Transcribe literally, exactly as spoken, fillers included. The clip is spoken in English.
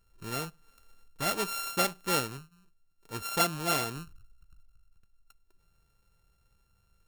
You know? That was something or someone